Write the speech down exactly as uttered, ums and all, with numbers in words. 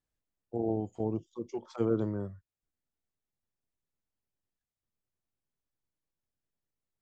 O Forrest'ı çok severim yani.